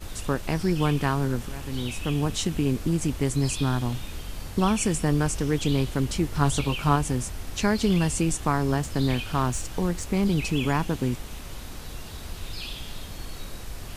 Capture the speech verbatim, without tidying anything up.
for every one dollar of revenues from what should be an easy business model. Losses then must originate from two possible causes: charging lessees far less than their costs, or expanding too rapidly.